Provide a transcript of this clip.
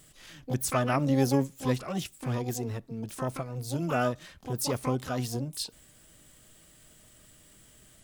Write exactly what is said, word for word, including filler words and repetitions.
mit zwei Namen, die wir so vielleicht auch nicht vorhergesehen hätten, mit Vorfang und Sünder plötzlich erfolgreich sind.